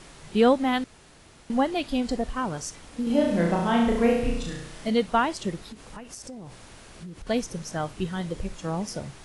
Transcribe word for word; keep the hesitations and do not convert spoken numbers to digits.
The old man, when they came to the palace, he hid her behind the great picture, and advised her to keep quite still. And he placed himself behind the picture also.